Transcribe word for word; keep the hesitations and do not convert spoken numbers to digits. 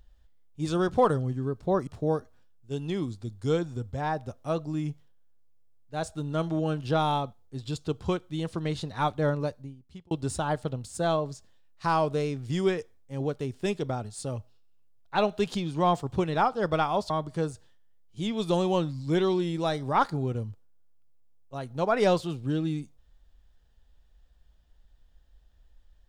He's a reporter. When you report, you report the news, the good, the bad, the ugly. That's the number one job, is just to put the information out there and let the people decide for themselves how they view it and what they think about it. So I don't think he was wrong for putting it out there, but I also wrong because he was the only one literally like rocking with him. Like nobody else was really.